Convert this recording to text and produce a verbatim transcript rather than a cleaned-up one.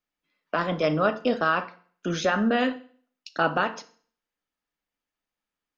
Waren der Nordirak, Duschanbe, Rabat